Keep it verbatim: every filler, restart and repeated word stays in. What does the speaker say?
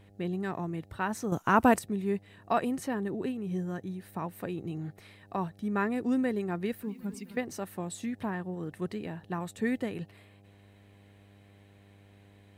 Meldinger om et presset arbejdsmiljø og interne uenigheder i fagforeningen. Og de mange udmeldinger vil få konsekvenser for sygeplejerådet, vurderer Laust Høgedal.